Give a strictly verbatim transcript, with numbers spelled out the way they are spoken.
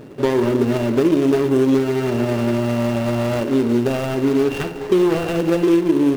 وما بينهما إلا بالحق وأجل